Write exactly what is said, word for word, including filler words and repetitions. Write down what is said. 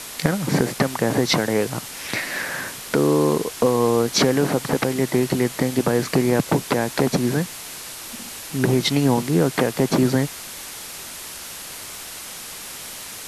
है ना, सिस्टम कैसे चढ़ेगा। तो चलो सबसे पहले देख लेते हैं कि भाई इसके लिए आपको क्या क्या चीज़ें भेजनी होगी और क्या क्या चीज़ें